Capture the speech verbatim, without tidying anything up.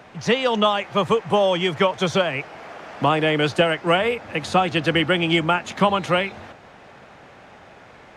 Ideal night for football, you've got to say. My name is Derek Ray, excited to be bringing you match commentary.